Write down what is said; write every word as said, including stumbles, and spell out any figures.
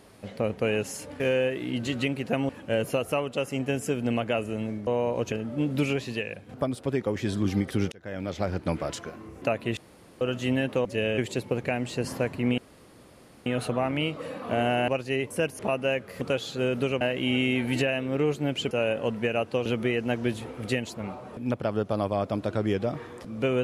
To, to jest i dzięki temu cały czas intensywny magazyn, bo dużo się dzieje. Pan spotykał się z ludźmi, którzy czekają na szlachetną paczkę? Tak, jeśli rodziny, to oczywiście spotykałem się z takimi osobami, bardziej serc spadek też dużo i widziałem różne przypadki odbiera to, żeby jednak być wdzięcznym. Naprawdę panowała tam taka bieda? Były